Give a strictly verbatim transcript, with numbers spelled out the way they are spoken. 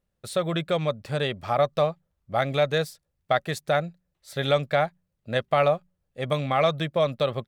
ଦେଶଗୁଡ଼ିକ ମଧ୍ୟରେ ଭାରତ, ବାଂଲାଦେଶ, ପାକିସ୍ତାନ, ଶ୍ରୀଲଙ୍କା, ନେପାଳ ଏବଂ ମାଳଦ୍ୱୀପ ଅନ୍ତର୍ଭୁକ୍ତ ।